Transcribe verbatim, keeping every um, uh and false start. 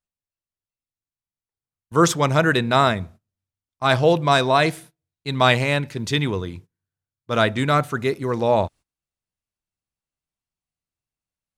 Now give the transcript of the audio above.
Verse one hundred nine, I hold my life in my hand continually, but I do not forget your law.